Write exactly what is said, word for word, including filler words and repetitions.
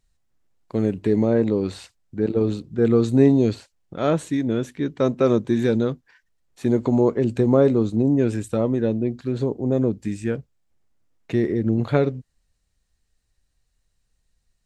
con el tema de los, de los, de los niños. Ah, sí, no es que tanta noticia, ¿no? Sino como el tema de los niños. Estaba mirando incluso una noticia que en un jardín,